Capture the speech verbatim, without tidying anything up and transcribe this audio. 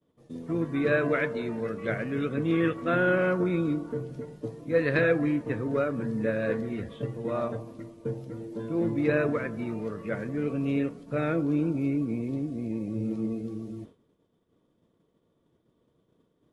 توب يا وعدي ورجع للغني القاوي، يا الهاوي تهوى من لا ليه سطوى. توب يا وعدي ورجع للغني القاوي.